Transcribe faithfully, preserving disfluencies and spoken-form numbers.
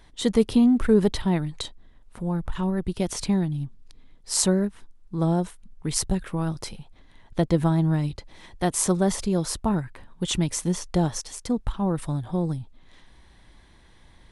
Should the king prove a tyrant, for power begets tyranny, serve, love, respect royalty, that divine right, that celestial spark which makes this dust still powerful and holy.